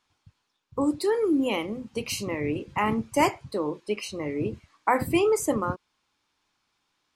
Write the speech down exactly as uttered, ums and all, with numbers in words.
Uhtun Nyen Dictionary and Tet To Dictionary are famous among